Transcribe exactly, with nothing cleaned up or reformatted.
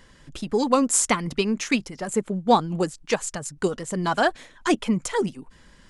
People won't stand being treated as if one was just as good as another, I can tell you.